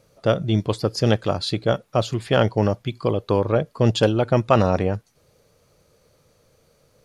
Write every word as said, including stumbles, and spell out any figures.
di impostazione classica, ha sul fianco una piccola torre con cella campanaria.